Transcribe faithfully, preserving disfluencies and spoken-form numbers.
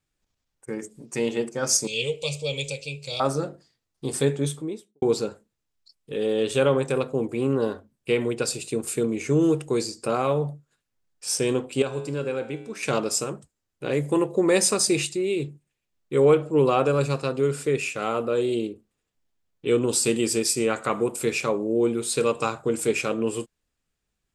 Tem, tem gente que é assim. Eu, particularmente aqui em casa, enfrento isso com minha esposa. É, geralmente ela combina, quer muito assistir um filme junto, coisa e tal, sendo que a rotina dela é bem puxada, sabe? Aí quando começa a assistir, eu olho pro lado, ela já tá de olho fechado, aí eu não sei dizer se acabou de fechar o olho, se ela tava com ele fechado nos últimos.